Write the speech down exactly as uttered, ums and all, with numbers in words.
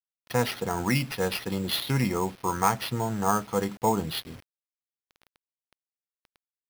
tested and retested in the studio for maximum narcotic potency.